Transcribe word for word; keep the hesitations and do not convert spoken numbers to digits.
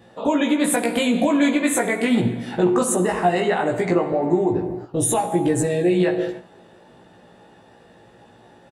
كله يجيب السكاكين، كله يجيب السكاكين. القصه دي حقيقيه على فكره، موجوده. الصحف الجزائريه